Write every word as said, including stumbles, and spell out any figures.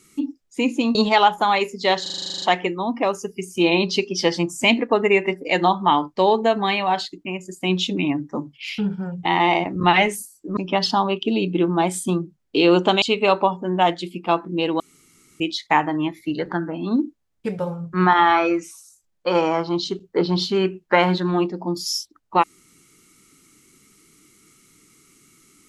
Sim, sim. Em relação a isso de achar que nunca é o suficiente, que a gente sempre poderia ter, é normal. Toda mãe eu acho que tem esse sentimento. Uhum. É, mas tem que achar um equilíbrio. Mas sim, eu também tive a oportunidade de ficar o primeiro ano dedicada à minha filha também. Que bom. Mas é, a gente, a gente perde muito com, com a